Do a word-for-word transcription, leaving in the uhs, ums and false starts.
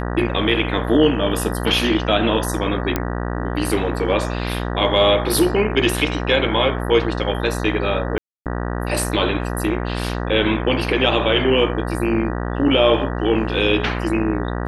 in Amerika wohnen, aber es ist jetzt schwierig, dahin auszuwandern wegen Visum und sowas. Aber besuchen würde ich es richtig gerne mal, bevor ich mich darauf festlege, da fest mal hinzuziehen. Ähm, und ich kenne ja Hawaii nur mit diesen Hula Hoop und äh, diesen